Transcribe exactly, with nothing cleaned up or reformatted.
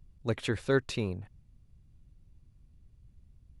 Lecture thirteen.